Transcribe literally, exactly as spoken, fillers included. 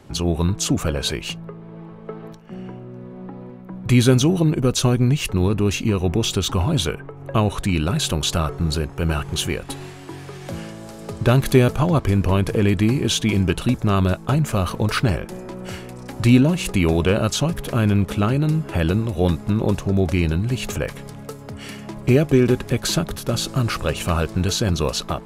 Sensoren zuverlässig. Die Sensoren überzeugen nicht nur durch ihr robustes Gehäuse, auch die Leistungsdaten sind bemerkenswert. Dank der Power-Pinpoint-L E D ist die Inbetriebnahme einfach und schnell. Die Leuchtdiode erzeugt einen kleinen, hellen, runden und homogenen Lichtfleck. Er bildet exakt das Ansprechverhalten des Sensors ab.